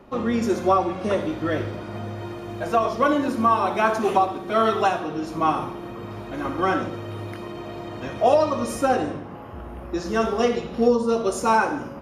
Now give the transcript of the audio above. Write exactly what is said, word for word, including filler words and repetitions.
The reasons why we can't be great. As I was running this mile, I got to about the third lap of this mile, and I'm running. And all of a sudden, this young lady pulls up beside me.